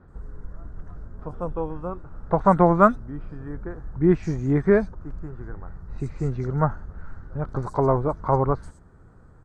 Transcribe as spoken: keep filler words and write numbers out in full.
to'qson to'qqizdan to'qson to'qqizdan besh yuz ikki besh yuz ikki sakson yigirma sakson yigirma qiziqqanlar bo'lsa xabarlashib